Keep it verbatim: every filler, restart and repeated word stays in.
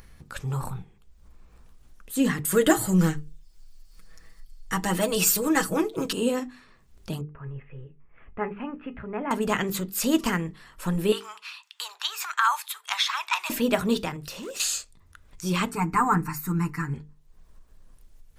Knurren. Sie hat wohl doch Hunger. Aber wenn ich so nach unten gehe, denkt Ponifee, dann fängt Zitronella wieder an zu zetern, von wegen, in diesem Aufzug erscheint eine Fee doch nicht am Tisch. Sie hat ja dauernd was zu meckern.